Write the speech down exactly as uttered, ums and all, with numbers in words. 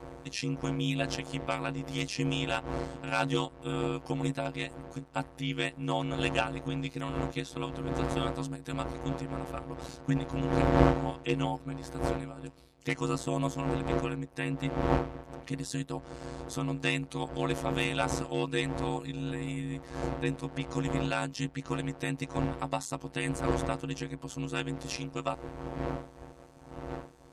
cinquemila, c'è chi parla di diecimila radio eh, comunitarie attive non legali, quindi che non hanno chiesto l'autorizzazione a trasmettere ma che continuano a farlo, quindi comunque un numero enorme di stazioni radio. Che cosa sono? Sono delle piccole emittenti che di solito sono dentro o le favelas o dentro, il, dentro piccoli villaggi, piccole emittenti con a bassa potenza. Lo Stato dice che possono usare venticinque watt